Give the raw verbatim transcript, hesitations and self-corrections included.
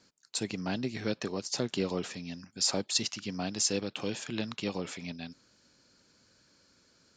Zur Gemeinde gehört der Ortsteil Gerolfingen, weshalb sich die Gemeinde selber Täuffelen-Gerolfingen nennt.